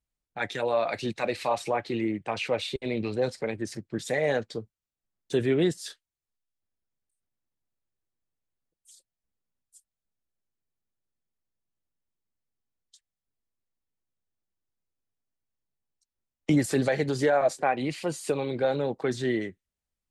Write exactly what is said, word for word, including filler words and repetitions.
Aquela, aquele tarifaço lá que ele taxou a China em duzentos e quarenta e cinco por cento. Você viu isso? Isso, ele vai reduzir as tarifas, se eu não me engano, coisa de